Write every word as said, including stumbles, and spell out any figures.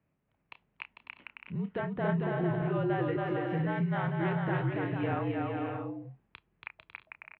Nutata nufiala le titina na rekta keliawo.